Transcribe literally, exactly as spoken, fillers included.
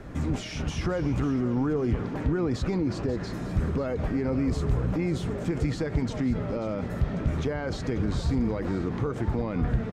shredding through the really, really skinny sticks, but you know, these these fifty-second Street uh, jazz stickers seem like it's a perfect one.